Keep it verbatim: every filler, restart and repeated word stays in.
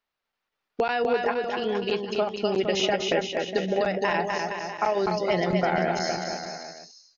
Why would a king be talking with a shepherd? The boy asked, awed and embarrassed.